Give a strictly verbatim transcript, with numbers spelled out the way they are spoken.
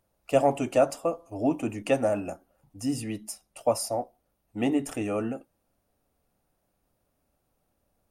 quarante-quatre route du Canal, dix-huit, trois cents, Ménétréol